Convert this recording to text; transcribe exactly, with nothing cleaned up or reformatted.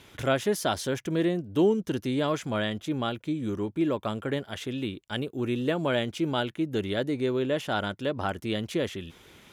अठराशें सांसठ मेरेन दोन तृतियांश मळ्यांची मालकी युरोपी लोकांकडेन आशिल्ली आनी उरिल्ल्या मळ्यांची मालकी दर्यादेगेवयल्या शारांतल्या भारतीयांची आशिल्ली.